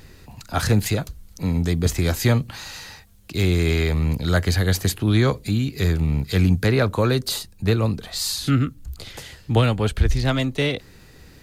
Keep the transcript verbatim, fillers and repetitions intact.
agencia de investigación eh, la que saca este estudio, y eh, el Imperial College de Londres. Uh-huh. Bueno, pues precisamente